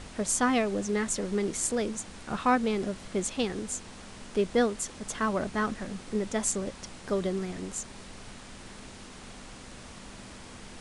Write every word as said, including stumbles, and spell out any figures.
Her sire was master of many slaves, a hard man of his hands. They built a tower about her in the desolate golden lands.